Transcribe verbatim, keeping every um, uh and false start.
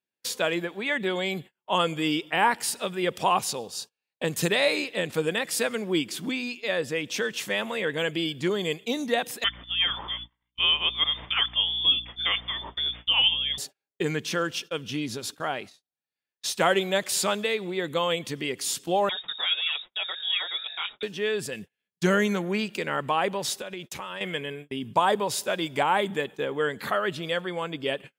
study that we are doing on the Acts of the Apostles. And today and for the next seven weeks, we as a church family are going to be doing an in-depth in the Church of Jesus Christ. Starting next Sunday, we are going to be exploring passages, and during the week in our Bible study time and in the Bible study guide that uh, we're encouraging everyone to get,